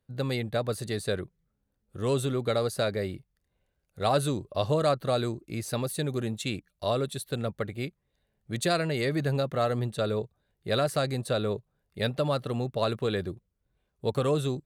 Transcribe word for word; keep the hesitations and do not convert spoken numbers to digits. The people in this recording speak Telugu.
పెద్దమ్మ యింట బసచేశారు. రోజులు గడవసాగాయి. రాజు అహోరాత్రాలు ఈ సమస్యను గురించి ఆలోచిస్తున్నప్పటికి విచారణ ఏ విధంగా ప్రారంభించాలో, ఎలా సాగించాలో ఎంతమాత్రమూ పాలుపోలేదు. ఒకరోజు